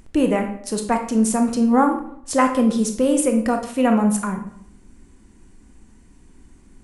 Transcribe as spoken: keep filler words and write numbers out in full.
Peter, suspecting something wrong, slackened his pace and caught Philemon's arm.